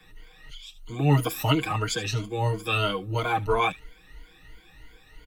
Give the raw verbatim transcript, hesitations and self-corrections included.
more of the fun conversations, more of the what I brought